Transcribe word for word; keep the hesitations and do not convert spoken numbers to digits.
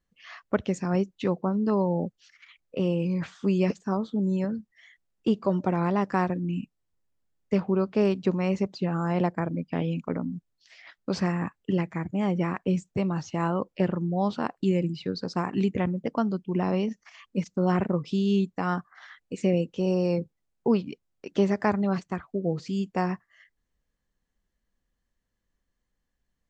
Porque, sabes, yo cuando eh, fui a Estados Unidos y compraba la carne, te juro que yo me decepcionaba de la carne que hay en Colombia. O sea, la carne de allá es demasiado hermosa y deliciosa. O sea, literalmente cuando tú la ves es toda rojita y se ve que, uy, que esa carne va a estar jugosita.